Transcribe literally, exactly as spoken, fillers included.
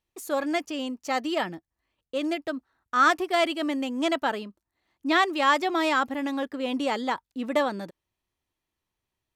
ഈ സ്വർണ്ണ ചെയിൻ ചതിയാണ്, എന്നിട്ടും ആധികാരികമെന്ന് എങ്ങനെ പറയും? ഞാൻ വ്യാജമായ ആഭരണങ്ങൾക്ക് വേണ്ടിയല്ല ഇവിടെ വന്നത്!